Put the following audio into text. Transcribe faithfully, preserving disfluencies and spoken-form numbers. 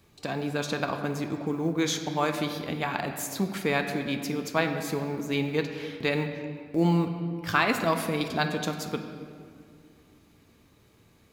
An dieser Stelle, auch wenn sie ökologisch häufig ja als Zugpferd für die C O zwei Emissionen gesehen wird. Denn um kreislauffähig Landwirtschaft zu betreiben,